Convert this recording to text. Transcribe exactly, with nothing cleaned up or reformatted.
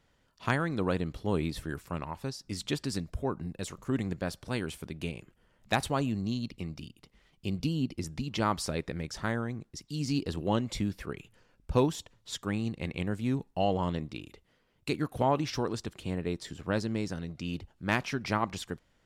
Hiring the right employees for your front office is just as important as recruiting the best players for the game. That's why you need Indeed. Indeed is the job site that makes hiring as easy as one, two, three. Post, screen, and interview all on Indeed. Get your quality shortlist of candidates whose resumes on Indeed match your job description.